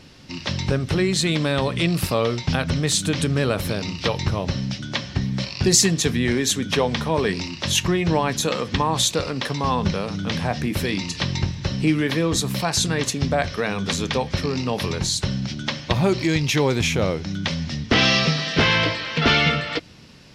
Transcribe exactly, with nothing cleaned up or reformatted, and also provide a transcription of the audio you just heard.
then please email info at mr de mille f m dot com. This interview is with John Colley, screenwriter of Master and Commander and Happy Feet. He reveals a fascinating background as a doctor and novelist. I hope you enjoy the show.